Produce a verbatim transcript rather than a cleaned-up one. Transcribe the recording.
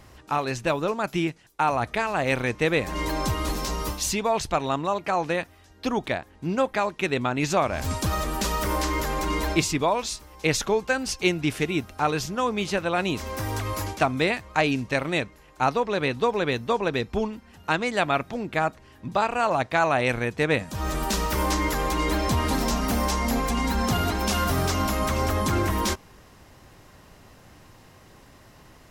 a les deu del matí a la Cala R T V. Si vols parlar amb l'alcalde, truca, no cal que demanis hora. I si vols, escolta'ns en diferit a les nou i mitja de la nit. També a internet a w w w punt amellamar punt cat barra la Cala R T V.